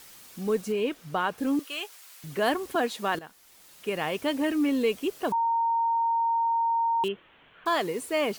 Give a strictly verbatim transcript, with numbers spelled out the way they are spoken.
مجھے bath room کے گرم فرش والا کرائے کا گھر ملنے کی خالص عیش